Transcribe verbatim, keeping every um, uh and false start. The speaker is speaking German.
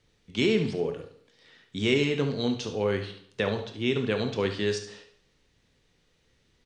gegeben wurde. Jedem unter euch, der, jedem, der unter euch ist,